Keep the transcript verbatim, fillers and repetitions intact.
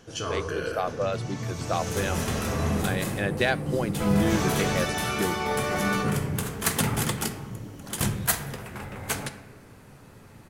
They could stop us, we could stop them. I, and at that point, you knew that they had some skill.